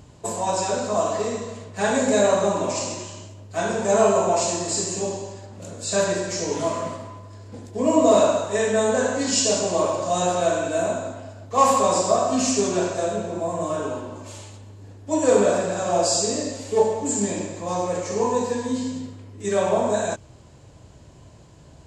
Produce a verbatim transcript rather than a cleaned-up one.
Faciənin tarixi həmin qərardan başlayır. Həmin qərarla başlayırsa çox səhv etmiş olmaq. Bununla ermənilər ilk dəfə olaraq tarixlərində Qafqazda ilk dövlətlərini qurmağa nail olurlar. Bu dövlətin ərazisi doqquz min kvadrat kilometrlik İrəvan və